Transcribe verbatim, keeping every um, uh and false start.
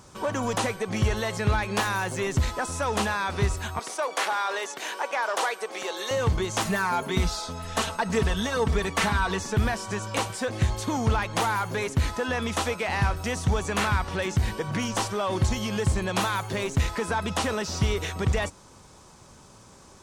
What do it take to be a legend like Nas is? Y'all so novice, I'm so polished. I got a right to be a little bit snobbish. I did a little bit of college semesters. It took two like Rob Bass to let me figure out this wasn't my place. The beat's slow till you listen to my pace, cause I be killing shit, but that's